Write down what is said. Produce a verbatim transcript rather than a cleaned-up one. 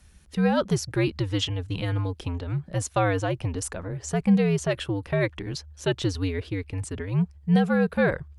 Throughout this great division of the animal kingdom, as far as I can discover, secondary sexual characters, such as we are here considering, never occur.